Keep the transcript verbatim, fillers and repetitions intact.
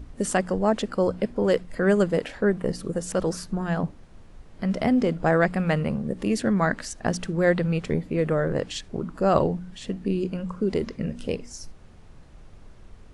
The psychological Ippolit Kirillovitch heard this with a subtle smile, and ended by recommending that these remarks as to where Dmitri Fyodorovitch would go should be included in the case.